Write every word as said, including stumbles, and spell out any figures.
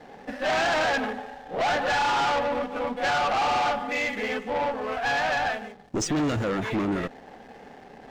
ودعوتك ربي بقرآن. بسم الله الرحمن الرحيم.